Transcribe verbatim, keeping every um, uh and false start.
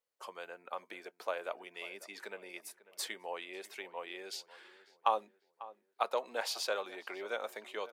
come in and, and be the player that we need. He's going to need two more years, three more years. And I don't necessarily agree with it. I think you're